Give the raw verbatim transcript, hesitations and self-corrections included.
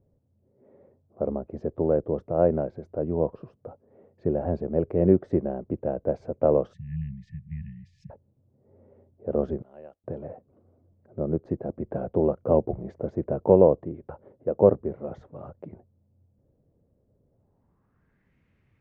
Varmaankin se tulee tuosta ainaisesta juoksusta, sillä hän se melkein yksinään pitää tässä talossa elämisen vireissä. Ja Rosin ajattelee, no nyt sitä pitää tulla kaupungista sitä kolotiita ja korpinrasvaakin.